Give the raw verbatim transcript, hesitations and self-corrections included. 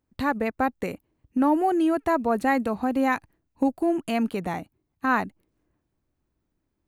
ᱴᱚᱴᱷᱟ ᱵᱮᱯᱟᱨᱛᱮ ᱱᱚᱢᱚᱱᱤᱭᱚᱛᱟ ᱵᱚᱡᱟᱭ ᱫᱚᱦᱚᱭ ᱨᱮᱭᱟᱜ ᱦᱩᱠᱩᱢ ᱮᱢ ᱠᱮᱫᱟᱭ ᱟᱨ